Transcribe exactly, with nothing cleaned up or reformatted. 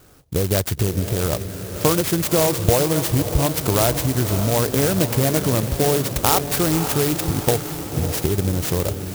They got you taken care of. Furnace installs, boilers, heat pumps, garage heaters, and more. Air Mechanical employs top-trained tradespeople in the state of Minnesota.